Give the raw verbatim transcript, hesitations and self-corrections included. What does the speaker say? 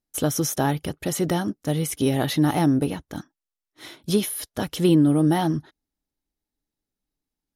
så stark att presidenter riskerar sina ämbeten. Gifta kvinnor och män